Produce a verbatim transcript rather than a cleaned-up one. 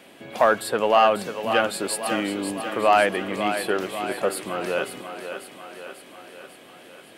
parts have allowed Genesis to provide a unique service for the customer that